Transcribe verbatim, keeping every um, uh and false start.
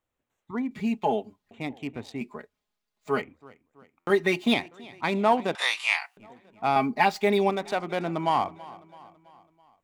Three people can't keep a secret. Three. Three. They can't. I know that they can't. Um, ask anyone that's ever been in the mob.